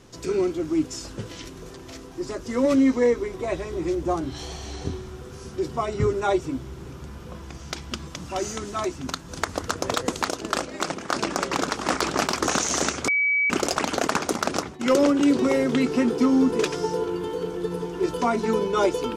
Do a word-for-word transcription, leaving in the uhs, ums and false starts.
two hundred weeks. Is that the only way we'll get anything done is by uniting. By uniting. The only way we can do this is by uniting.